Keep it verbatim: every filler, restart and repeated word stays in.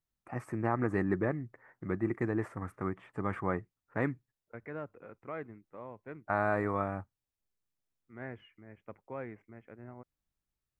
تحس ان هي عامله زي اللبان، يبقى دي اللي كده لسه ما استوتش، سيبها شويه، فاهم؟ فكده ترايدنت، اه فهمت. ايوه. ماشي ماشي، طب كويس، ماشي ادينا.